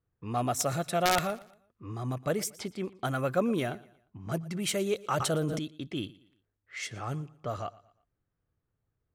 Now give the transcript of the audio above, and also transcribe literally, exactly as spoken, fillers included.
मम सहचराः मम परिस्थितिम् अनवगम्य मद्विषये आचरन्ति इति श्रान्तः।